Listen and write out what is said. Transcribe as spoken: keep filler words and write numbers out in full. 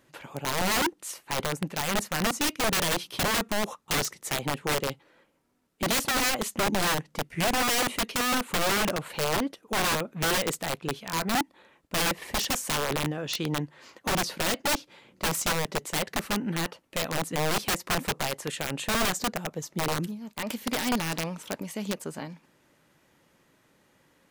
Frau Raumann zweitausenddreiundzwanzig im Bereich Kinderbuch ausgezeichnet wurde. In diesem Jahr ist noch ihr Debütroman für Kinder World of Held oder Wer ist eigentlich Armin bei Fischer Sauerländer erschienen. Und es freut mich, dass sie heute Zeit gefunden hat, bei uns in Michaelsborn vorbeizuschauen. Schön, dass du da bist, Miriam. Ja, danke für die Einladung. Es freut mich sehr, hier zu sein.